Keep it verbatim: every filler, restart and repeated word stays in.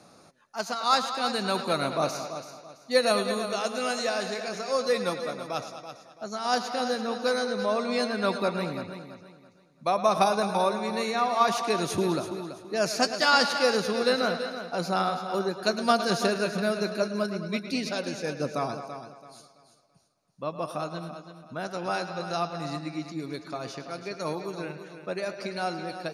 असा आशकां दे नौकर हैं बस जेड़ा हुजूर दा अदना जी आशिक असा ओदे नौकर हैं बस असा आशकां दे नौकर हैं मौलवियां दे नौकर नहीं हैं बाबा खादिम मौलवी नहीं आओ आशिक रसूल या सच्चा आशिक रसूल है ना असा ओदे कदमां ते सिर रखने ओदे कदमां दी मिट्टी साडे सिर दा ताज बाबा खादिम मैं तो वाहिद बंदा अपनी जिंदगी च वेखा आशिक अगे तो हो गुजरे पर अखी नाल वेखा